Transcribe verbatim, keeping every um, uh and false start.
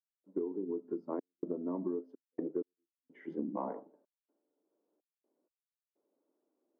The building was designed with a number of sustainability features in mind.